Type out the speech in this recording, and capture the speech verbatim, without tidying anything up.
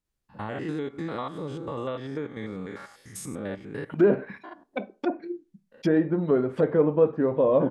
Herkes olabilir. Şeydim böyle sakalı batıyor falan.